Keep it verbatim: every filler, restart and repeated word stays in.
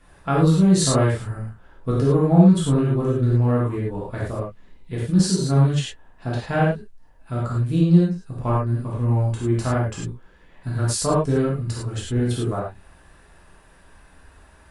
I was very sorry for her, but there were moments when it would have been more agreeable, I thought, if Missus Dunwich had had a convenient apartment of her own to retire to, and had stopped there until her spirits revived.